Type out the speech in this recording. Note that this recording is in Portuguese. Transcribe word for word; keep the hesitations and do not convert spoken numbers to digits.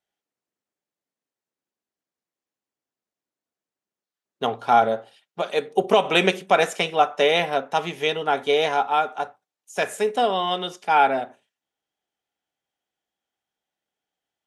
Não, cara. é- O problema é que parece que a Inglaterra tá vivendo na guerra há, há sessenta anos, cara.